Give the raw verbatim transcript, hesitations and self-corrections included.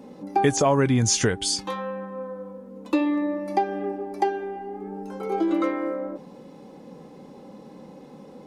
It's already in strips.